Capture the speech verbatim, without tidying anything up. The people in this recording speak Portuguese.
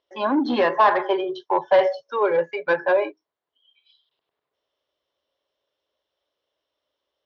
Em um dia, sabe? Aquele, tipo, fast tour, assim, basicamente.